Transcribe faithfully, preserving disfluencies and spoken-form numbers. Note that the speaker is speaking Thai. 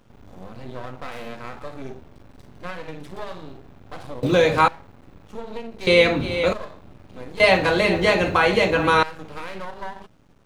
อ๋อถ้าย้อนไปนะครับก็คือน่าจะเป็นช่วงปฐมเลยครับช่วงเล่นเกมแล้วเหมือนแย่งกันเล่นแย่งกันไปแย่งกันมาสุดท้ายน้อง